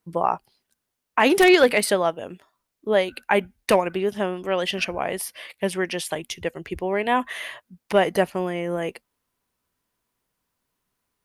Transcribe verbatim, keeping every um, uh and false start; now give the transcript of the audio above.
blah. I can tell you, like, I still love him. Like, I don't want to be with him relationship-wise, because we're just, like, two different people right now. But definitely, like,